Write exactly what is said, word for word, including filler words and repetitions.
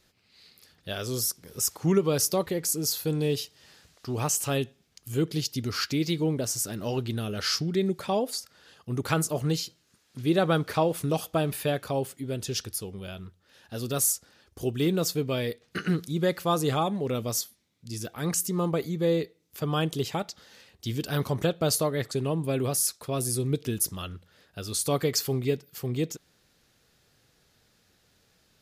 Ja, also das, das Coole bei StockX ist, finde ich, du hast halt wirklich die Bestätigung, dass es ein originaler Schuh, den du kaufst, und du kannst auch nicht weder beim Kauf noch beim Verkauf über den Tisch gezogen werden. Also das Problem, das wir bei eBay quasi haben, oder was diese Angst, die man bei eBay vermeintlich hat, die wird einem komplett bei StockX genommen, weil du hast quasi so einen Mittelsmann. Also StockX fungiert, fungiert